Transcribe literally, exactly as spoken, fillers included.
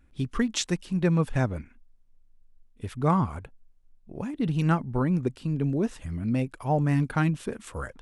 He preached the kingdom of heaven. If God, why did he not bring the kingdom with him and make all mankind fit for it?